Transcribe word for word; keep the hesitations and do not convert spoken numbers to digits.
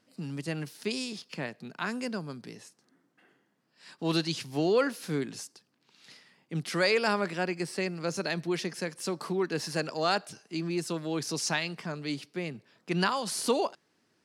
mit deinen Fähigkeiten angenommen bist, wo du dich wohlfühlst. Im Trailer haben wir gerade gesehen, was hat ein Bursche gesagt, so cool, das ist ein Ort, irgendwie so, wo ich so sein kann, wie ich bin. Genau so